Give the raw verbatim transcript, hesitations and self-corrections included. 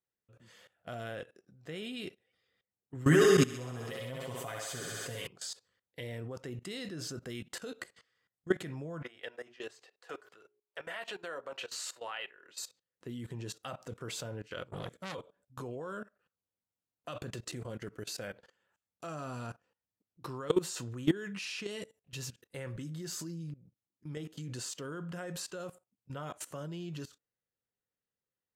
uh, they really wanted to amplify certain things. And what they did is that they took Rick and Morty and they just took the... Imagine there are a bunch of sliders that you can just up the percentage of. Like, oh, gore, up it to two hundred percent. Uh, gross, weird shit, just ambiguously make you disturbed type stuff, not funny, just